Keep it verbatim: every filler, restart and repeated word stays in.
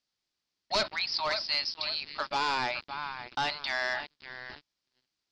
What resources do you provide under